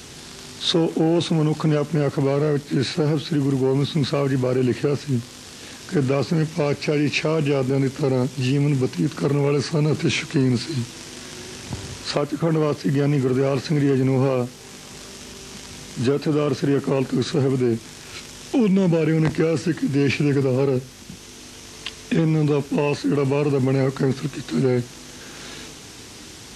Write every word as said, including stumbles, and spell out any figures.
ਸੋ ਉਸ ਮਨੁੱਖ ਨੇ ਆਪਣੇ ਅਖਬਾਰਾਂ ਵਿੱਚ ਸਾਹਿਬ ਸ੍ਰੀ ਗੁਰੂ ਗੋਬਿੰਦ ਸਿੰਘ ਸਾਹਿਬ ਜੀ ਬਾਰੇ ਲਿਖਿਆ ਸੀ ਕਿ ਦਸਵੇਂ ਪਾਤਸ਼ਾਹ ਜੀ ਸ਼ਾਹਜ਼ਾਦਿਆਂ ਦੀ ਤਰ੍ਹਾਂ ਜੀਵਨ ਬਤੀਤ ਕਰਨ ਵਾਲੇ ਸਨ ਅਤੇ ਸ਼ੌਕੀਨ ਸੀ। ਸੱਚਖੰਡ ਵਾਸੀ ਗਿਆਨੀ ਗੁਰਦਿਆਲ ਸਿੰਘ ਜੀ ਅਜਨੂਹਾ ਜਥੇਦਾਰ ਸ੍ਰੀ ਅਕਾਲ ਤਖ਼ਤ ਸਾਹਿਬ ਦੇ, ਉਹਨਾਂ ਬਾਰੇ ਉਹਨੇ ਕਿਹਾ ਸੀ ਕਿ ਦੇਸ਼ ਦੇ ਗਦਾਰ ਇਹਨਾਂ ਦਾ ਪਾਸ ਜਿਹੜਾ ਬਾਹਰ ਦਾ ਬਣਿਆ ਕੈਂਸਲ ਕੀਤਾ ਜਾਏ।